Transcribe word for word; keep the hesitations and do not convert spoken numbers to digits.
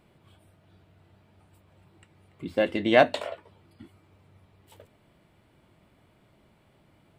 Bisa dilihat